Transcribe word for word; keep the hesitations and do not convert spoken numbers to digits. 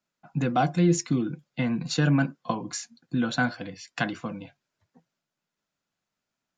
The Buckley School en Sherman Oaks, Los Ángeles, California.